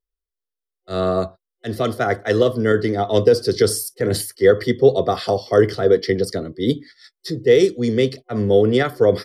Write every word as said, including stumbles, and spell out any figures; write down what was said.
Uh, and fun fact, I love nerding out on this to just kind of scare people about how hard climate change is going to be. Today, we make ammonia from